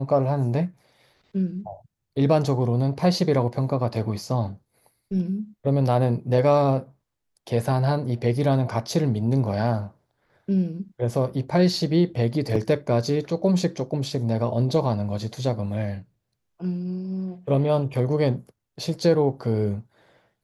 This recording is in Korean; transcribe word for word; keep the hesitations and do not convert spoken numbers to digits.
평가를 하는데 음, 어, 일반적으로는 팔십이라고 평가가 되고 있어. 음, 그러면 나는 내가 계산한 이 백이라는 가치를 믿는 거야. 음, 그래서 이 팔십이 백이 될 때까지 조금씩 조금씩 내가 얹어가는 거지, 투자금을. 음, 그러면 결국엔 실제로 그